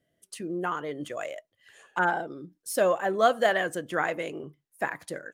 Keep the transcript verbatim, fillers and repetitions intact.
to not enjoy it. Um, so I love that as a driving factor.